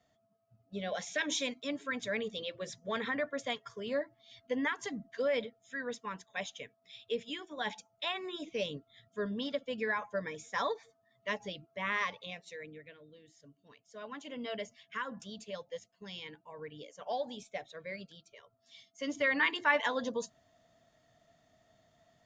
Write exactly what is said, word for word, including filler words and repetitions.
you know, assumption, inference, or anything, it was one hundred percent clear, then that's a good free response question. If you've left anything for me to figure out for myself, that's a bad answer and you're going to lose some points. So I want you to notice how detailed this plan already is. All these steps are very detailed. Since there are ninety-five eligible